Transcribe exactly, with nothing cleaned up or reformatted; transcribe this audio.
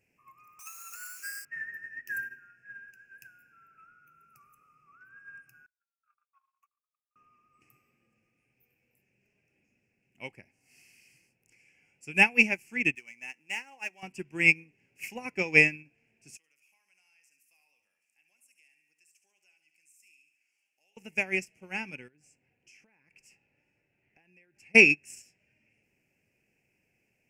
Okay. So now we have Frida doing that. Now I want to bring Flaco in to sort of harmonize and follow her. And once again, with this twirl down, you can see all of the various parameters tracked and their takes